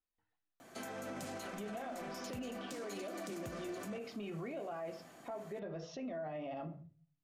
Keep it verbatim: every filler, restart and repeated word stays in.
You know, singing karaoke with you makes me realize how good of a singer I am.